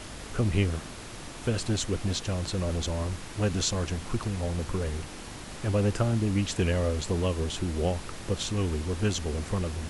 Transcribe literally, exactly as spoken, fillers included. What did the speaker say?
"Come here." Festus, with Miss Johnson on his arm, led the sergeant quickly along the parade, and by the time they reached the Narrows, the lovers, who walked but slowly, were visible in front of them.